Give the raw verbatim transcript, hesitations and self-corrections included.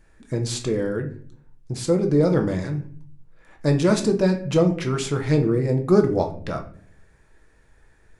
and stared, and so did the other man. And just at that juncture Sir Henry and Good walked up.